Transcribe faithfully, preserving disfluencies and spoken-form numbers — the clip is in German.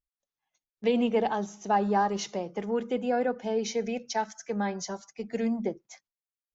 Weniger als zwei Jahre später wurde die Europäische Wirtschaftsgemeinschaft gegründet.